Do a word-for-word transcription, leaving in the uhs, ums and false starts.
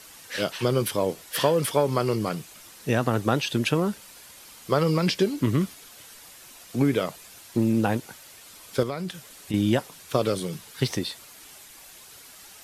Ja, Mann und Frau. Frau und Frau, Mann und Mann. Ja, Mann und Mann stimmt schon mal. Mann und Mann stimmt? Mhm. Brüder? Nein. Verwandt? Ja. Vater, Sohn? Richtig.